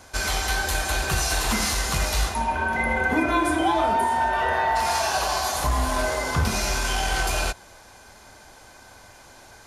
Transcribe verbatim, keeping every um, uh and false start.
Who knows the words?